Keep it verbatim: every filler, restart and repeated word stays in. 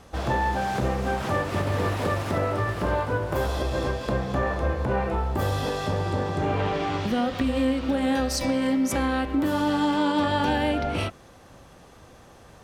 The big whale swims at night.